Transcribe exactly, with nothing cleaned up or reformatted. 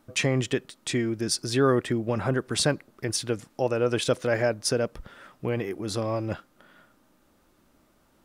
changed it to this zero to one hundred percent instead of all that other stuff that I had set up when it was on